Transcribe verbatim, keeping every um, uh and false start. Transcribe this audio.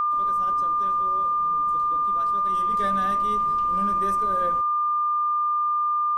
भाजपा के साथ चलते हैं तो जबकि भाजपा का ये भी कहना है कि उन्होंने देश का